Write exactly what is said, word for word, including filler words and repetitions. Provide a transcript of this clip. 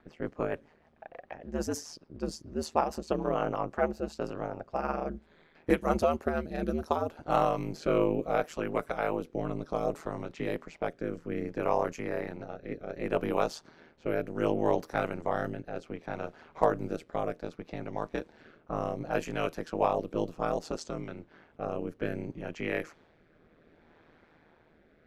throughput. Does this does this file system run on premises? Does it run in the cloud? It runs on-prem and in the cloud. Um, so actually, Weka I O was born in the cloud from a G A perspective. We did all our G A in uh, A W S. So we had a real-world kind of environment as we kind of hardened this product as we came to market. Um, as you know, it takes a while to build a file system, and uh, we've been you know, G A